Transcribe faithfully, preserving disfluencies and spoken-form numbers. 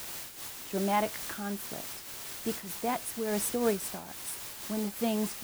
dramatic conflict, because that's where a story starts, when the things